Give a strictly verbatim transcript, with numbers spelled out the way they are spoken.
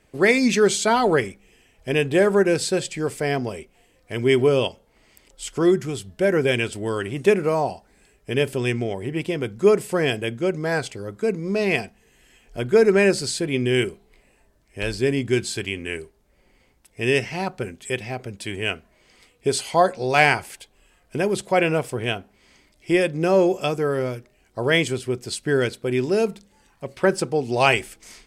raise your salary and endeavor to assist your family, and we will. Scrooge was better than his word. He did it all, and infinitely more. He became a good friend, a good master, a good man, a good man as the city knew, as any good city knew. And it happened. It happened to him. His heart laughed, and that was quite enough for him. He had no other uh, arrangements with the spirits, but he lived a principled life.